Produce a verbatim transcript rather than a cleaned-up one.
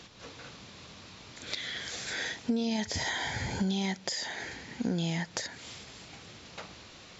Нет, нет, нет.